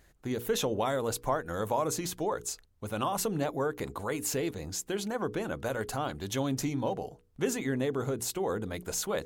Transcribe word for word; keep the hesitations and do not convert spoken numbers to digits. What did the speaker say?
the official wireless partner of Odyssey Sports. With an awesome network and great savings, there's never been a better time to join T-Mobile. Visit your neighborhood store to make the switch